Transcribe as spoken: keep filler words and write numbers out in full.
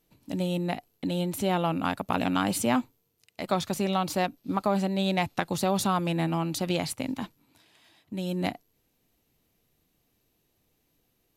niin, niin siellä on aika paljon naisia, koska silloin se, mä koen sen niin, että kun se osaaminen on se viestintä, niin